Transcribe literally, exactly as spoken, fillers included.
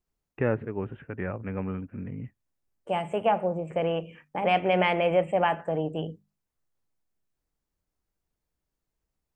कैसे कोशिश करी आपने कंप्लेन करने की? कैसे क्या कोशिश करी? मैंने अपने मैनेजर से बात करी थी।